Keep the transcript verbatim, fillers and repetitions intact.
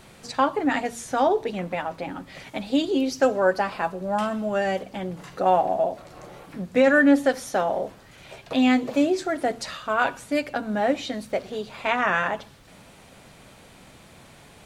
talking about his soul being bowed down. And he used the words, I have wormwood and gall, bitterness of soul. And these were the toxic emotions that he had